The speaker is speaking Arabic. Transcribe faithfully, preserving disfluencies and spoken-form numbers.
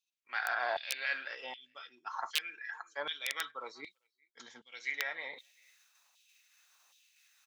ما ال- ال- يعني الب- حرفيا حرفيا اللعيبه البرازيل اللي في البرازيل يعني